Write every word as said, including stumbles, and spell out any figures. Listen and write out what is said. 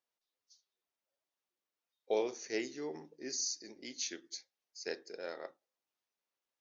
"Al-Fayoum is in Egypt," said the Arab.